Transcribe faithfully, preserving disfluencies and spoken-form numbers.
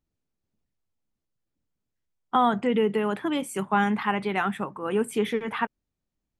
哦，对对对，我特别喜欢他的这两首歌，尤其是他